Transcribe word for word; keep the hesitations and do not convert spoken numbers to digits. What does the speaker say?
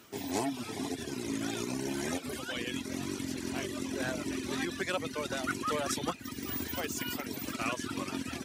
Did you pick it up and throw it down? Throw it out somewhere? Probably six hundred thousand.